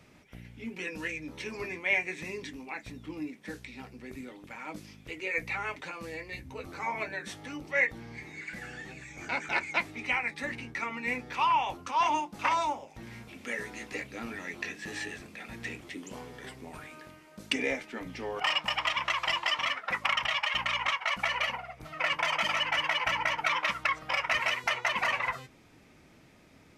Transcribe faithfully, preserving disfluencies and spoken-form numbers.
You've been reading too many magazines and watching too many turkey hunting videos, Bob. They get a tom coming in, they quit calling, they're stupid. You got a turkey coming in, call, call, call. You better get that gun right, because this isn't going to take too long this morning. Get after him, George.